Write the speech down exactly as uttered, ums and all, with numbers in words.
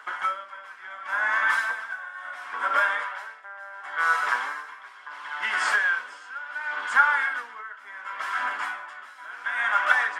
He said, son, I'm tired of working. And man, I'm glad